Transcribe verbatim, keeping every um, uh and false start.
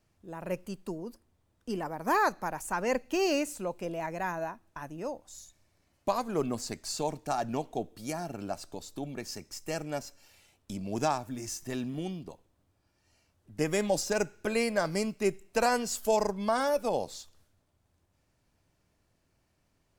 la rectitud y la verdad para saber qué es lo que le agrada a Dios. Pablo nos exhorta a no copiar las costumbres externas y mudables del mundo. Debemos ser plenamente transformados.